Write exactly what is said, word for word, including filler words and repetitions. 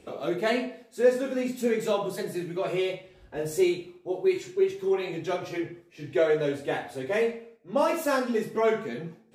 Okay, so let's look at these two example sentences we've got here and see what which, which coordinating conjunction should go in those gaps, okay? My sandal is broken